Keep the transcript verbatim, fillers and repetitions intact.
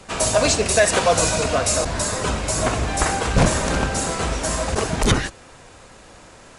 Обычная китайская подушка. Вот так.